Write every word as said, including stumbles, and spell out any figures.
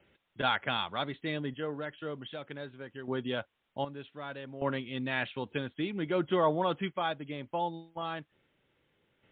dot com. Robbie Stanley, Joe Rexrode, Michelle Knezevich here with you on this Friday morning in Nashville, Tennessee. And we go to our one oh two point five The Game phone line.